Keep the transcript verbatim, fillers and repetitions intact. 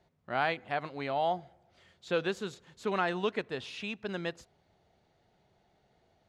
right? Haven't we all? So this is so when I look at this, sheep in the midst